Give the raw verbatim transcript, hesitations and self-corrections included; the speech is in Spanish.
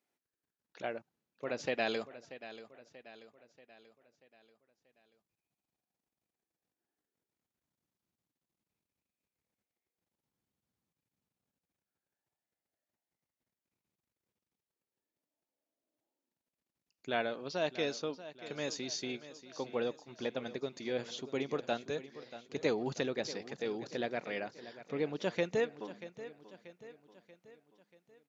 Claro, por hacer algo. Por hacer algo. Por hacer algo. Por hacer algo. Por hacer algo. Por hacer algo. Claro, vos sabes que eso que me decís, sí, concuerdo completamente contigo, es súper importante que te guste lo que haces, que te guste la carrera, porque mucha gente, po-